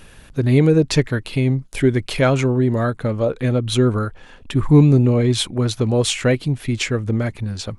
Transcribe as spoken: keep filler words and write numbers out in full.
The name of the ticker came through the casual remark of a, an observer to whom the noise was the most striking feature of the mechanism.